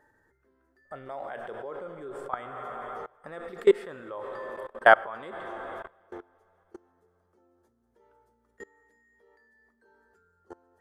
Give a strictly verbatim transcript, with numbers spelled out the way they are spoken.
And now at the bottom you will find an application log. Tap on it.